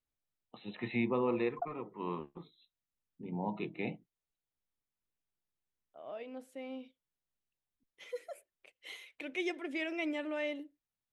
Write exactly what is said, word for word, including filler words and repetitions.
O sea, es que sí va a doler, pero pues, ni modo que qué. Ay, no sé. Creo que yo prefiero engañarlo a él.